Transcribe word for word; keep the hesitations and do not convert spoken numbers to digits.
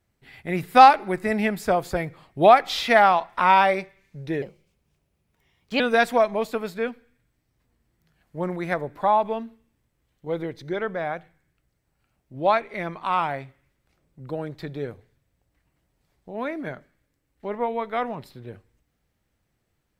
And he thought within himself, saying, what shall I do? Do you know that's what most of us do? When we have a problem, whether it's good or bad, what am I going to do? Well, wait a minute. What about what God wants to do?